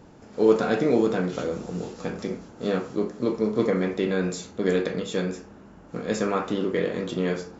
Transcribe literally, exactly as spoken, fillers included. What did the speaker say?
overtime I think overtime is like a normal kind of thing ya look look look at maintenance look at the technicians S M R T look at the engineers